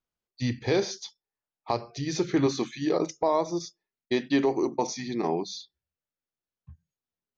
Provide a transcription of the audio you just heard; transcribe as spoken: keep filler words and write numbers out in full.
Die Pest hat diese Philosophie als Basis, geht jedoch über sie hinaus.